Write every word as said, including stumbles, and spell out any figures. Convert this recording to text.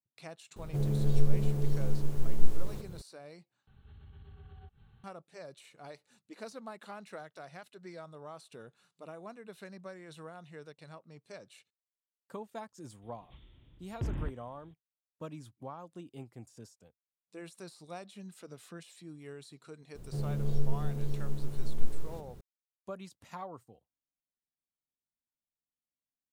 catch twenty-two situation, because are you really going to say how to pitch? I because of my contract, I have to be on the roster, but I wondered if anybody is around here that can help me pitch. Koufax is raw. He has a great arm, but he's wildly inconsistent. There's this legend for the first few years he couldn't hit the side of a barn in terms of his control. But he's powerful.